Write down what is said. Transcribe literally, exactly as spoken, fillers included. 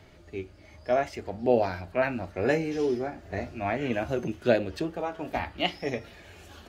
thì các bác chỉ có bò hoặc lăn hoặc lây thôi quá. Đấy, nói thì nó hơi buồn cười một chút, các bác thông cảm nhé.